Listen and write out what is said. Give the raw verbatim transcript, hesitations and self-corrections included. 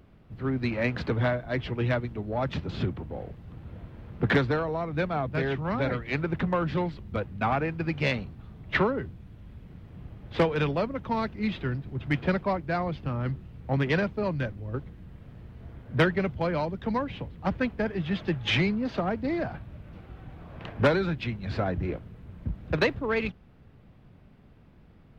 through the angst of ha actually having to watch the Super Bowl. Because there are a lot of them out there right. that are into the commercials, but not into the game. True. So at eleven o'clock Eastern, which would be ten o'clock Dallas time, on the N F L Network, they're going to play all the commercials. I think that is just a genius idea. That is a genius idea. Have they paraded